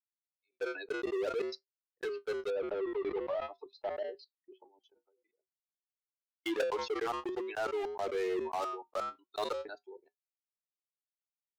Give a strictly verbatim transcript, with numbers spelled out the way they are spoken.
Internet de utilidades es vertebrar el código para nuestros tareas que usamos en el día. Y la posibilidad de terminar un nueve o algo para no terminar estuvo bien.